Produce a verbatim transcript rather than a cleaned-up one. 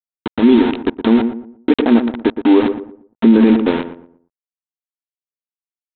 Familiensitzung mit einer Professur in der Linke.